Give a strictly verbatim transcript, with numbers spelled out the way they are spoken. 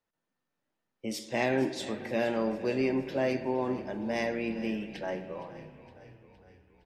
His parents were Colonel William Claiborne and Mary Lee Claiborne.